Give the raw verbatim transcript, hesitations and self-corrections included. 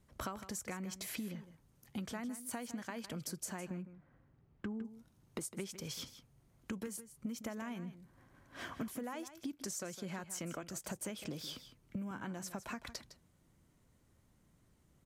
braucht es gar nicht viel. Ein kleines Zeichen reicht, um zu zeigen, du bist wichtig. Du bist nicht allein. Und vielleicht gibt es solche Herzchen Gottes tatsächlich, nur anders verpackt.